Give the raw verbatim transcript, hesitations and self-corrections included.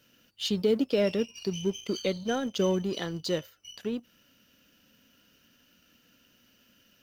She dedicated the book to Edna, Jody and Jeff, three